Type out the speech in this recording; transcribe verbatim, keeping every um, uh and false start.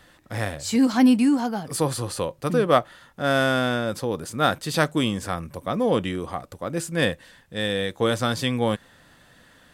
ええ、宗派に流派がある。そうそうそう。例えば、うん、えそうですな、智釈院さんとかの流派とかですね、えー、高野山真言